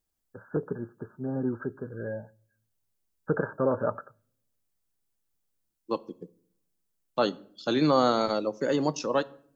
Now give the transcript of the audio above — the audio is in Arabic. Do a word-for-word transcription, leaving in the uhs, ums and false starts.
فكر استثماري وفكر فكر احترافي اكتر. بالظبط كده. طيب خلينا لو في اي ماتش قريب